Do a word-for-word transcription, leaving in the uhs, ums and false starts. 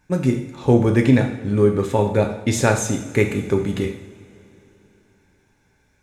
ꯑꯃꯒꯤ ꯍꯧꯕꯗꯒꯤꯅ ꯂꯣꯏꯕ ꯐꯥꯎꯗ ꯏꯁꯥꯁꯤ ꯀꯩꯀꯩ ꯇꯧꯕꯤꯒꯦ?